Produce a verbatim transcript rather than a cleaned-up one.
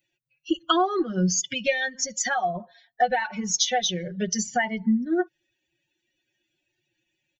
He almost began to tell about his treasure, but decided not